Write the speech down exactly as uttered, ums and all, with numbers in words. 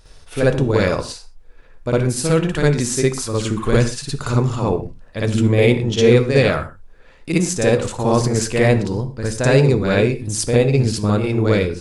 fled to Wales, but in thirteen twenty-six was requested to come home and remain in jail there, instead of causing a scandal by staying away and spending his money in Wales.